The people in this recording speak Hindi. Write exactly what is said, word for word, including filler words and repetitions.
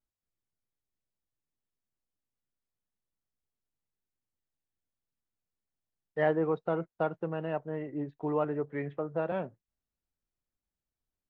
यार देखो, सर सर से मैंने अपने स्कूल वाले जो प्रिंसिपल सर हैं